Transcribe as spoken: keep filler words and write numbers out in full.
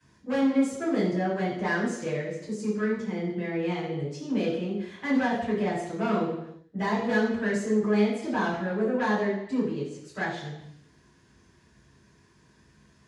When Miss Belinda went downstairs to superintend Marianne in the tea-making and left her guest alone, that young person glanced about her with a rather dubious expression.